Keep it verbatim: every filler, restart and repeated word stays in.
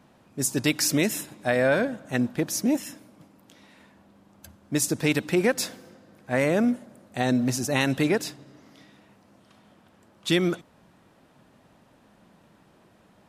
Mister Dick Smith, A O and Pip Smith, Mister Peter Piggott, A M and Missus Anne Piggott, Jim